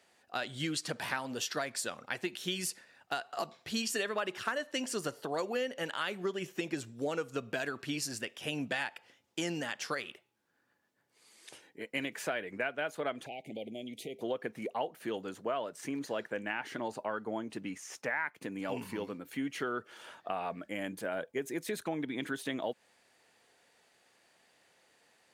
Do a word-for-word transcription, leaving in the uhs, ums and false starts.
uh, use to pound the strike zone. I think he's uh, a piece that everybody kind of thinks is a throw-in, and I really think is one of the better pieces that came back in that trade. And exciting. That that's what I'm talking about. And then you take a look at the outfield as well. It seems like the Nationals are going to be stacked in the outfield mm-hmm. in the future, um, and uh, it's it's just going to be interesting.